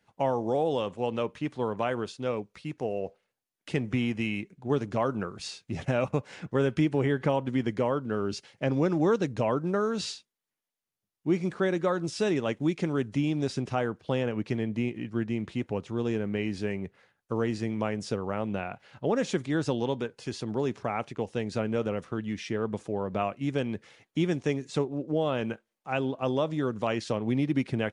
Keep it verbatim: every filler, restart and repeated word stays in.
our role of, well, no, people are a virus. No, people can be the, we're the gardeners, you know, we're the people here called to be the gardeners. And when we're the gardeners, we can create a garden city. Like, we can redeem this entire planet. We can indeed redeem people. It's really an amazing, amazing mindset around that. I want to shift gears a little bit to some really practical things I know that I've heard you share before about even, even things. So one, I, I love your advice on, we need to be connected